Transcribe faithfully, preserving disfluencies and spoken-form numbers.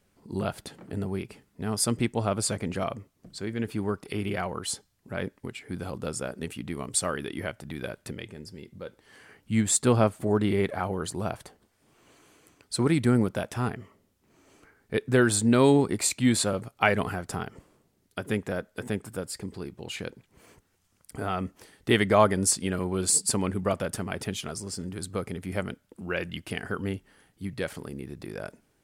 left in the week. Now, some people have a second job. So even if you worked eighty hours, right? Which who the hell does that? And if you do, I'm sorry that you have to do that to make ends meet, but you still have forty-eight hours left. So what are you doing with that time? It, there's no excuse of, I don't have time. I think that, I think that that's complete bullshit. Um, David Goggins, you know, was someone who brought that to my attention. I was listening to his book, and if you haven't read You Can't Hurt Me, you definitely need to do that.